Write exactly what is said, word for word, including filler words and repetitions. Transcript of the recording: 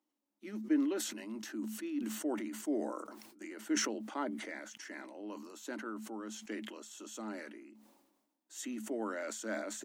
You've been listening to Feed forty-four, the official podcast channel of the Center for a Stateless Society. C four S S